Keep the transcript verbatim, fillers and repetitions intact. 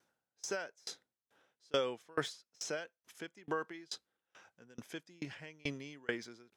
sets. So first set, fifty burpees, and then fifty hanging knee raises